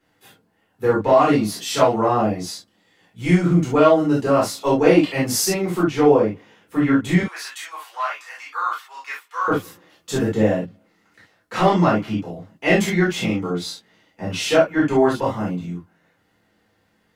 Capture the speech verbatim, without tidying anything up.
Their bodies shall rise. You who dwell in the dust, awake and sing for joy, for your dew is a dew of light, and the earth will give birth to the dead. Come, my people, enter your chambers, and shut your doors behind you.